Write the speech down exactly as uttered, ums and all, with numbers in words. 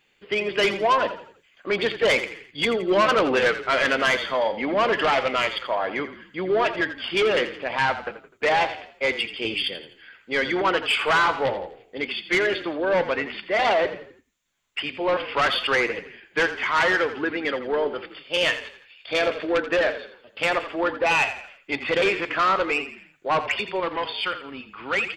things they want. I mean, just think, you want to live in a nice home. You want to drive a nice car. You, you want your kids to have the best education. You know, you want to travel and experience the world, but instead, people are frustrated. They're tired of living in a world of can't, can't afford this, can't afford that. In today's economy, while people are most certainly grateful